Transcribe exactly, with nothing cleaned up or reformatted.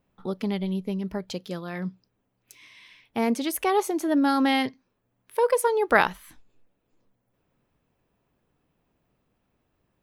looking at anything in particular. And to just get us into the moment, focus on your breath.